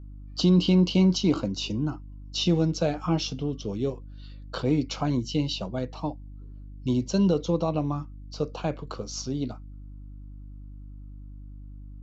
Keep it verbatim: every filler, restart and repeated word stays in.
今天天气很晴朗，气温在二十度左右，可以穿一件小外套。你真的做到了吗？这太不可思议了。